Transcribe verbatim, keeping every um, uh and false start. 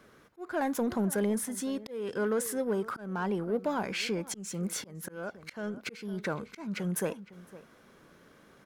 乌克兰总统泽连斯基对俄罗斯围困马里乌波尔市进行谴责，称这是一种战争罪。